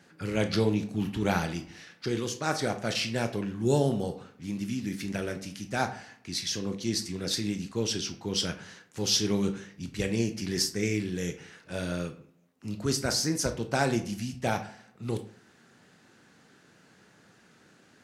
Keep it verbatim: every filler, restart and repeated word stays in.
ragioni culturali. Cioè lo spazio ha affascinato l'uomo, gli individui fin dall'antichità, che si sono chiesti una serie di cose su cosa fossero i pianeti, le stelle, eh, in questa assenza totale di vita notturna.